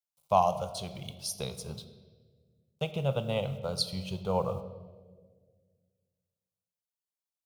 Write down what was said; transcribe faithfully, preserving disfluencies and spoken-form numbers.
father-to-be stated, thinking of a name for his future daughter.